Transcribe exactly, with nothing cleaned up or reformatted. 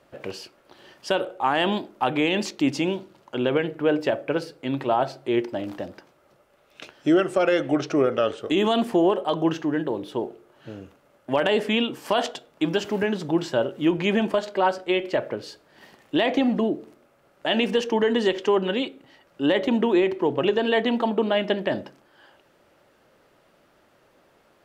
chapters. Sir, I am against teaching eleven twelve chapters in class eight nine tenth. Even for a good student also. Even for a good student also. Hmm. What I feel, first, if the student is good, sir, you give him first class eight chapters. Let him do. And if the student is extraordinary, let him do eight properly, then let him come to ninth and tenth.